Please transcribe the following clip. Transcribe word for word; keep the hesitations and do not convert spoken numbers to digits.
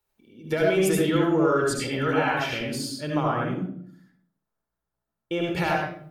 that means that your words and your actions and mine impact